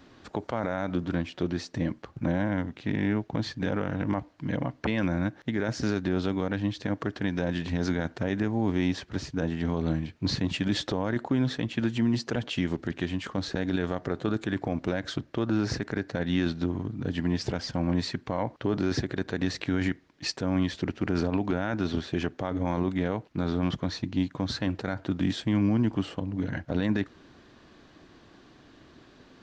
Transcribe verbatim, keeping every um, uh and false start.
ficou parado durante todo esse tempo, né? O que eu considero uma, é uma pena, né? E graças a Deus agora a gente tem a oportunidade de resgatar e devolver isso para a cidade de Rolândia, no sentido histórico e no sentido administrativo, porque a gente consegue levar para todo aquele complexo todas as secretarias do, da administração municipal, todas as secretarias que hoje estão em estruturas alugadas, ou seja, pagam aluguel. Nós vamos conseguir concentrar tudo isso em um único só lugar. Além da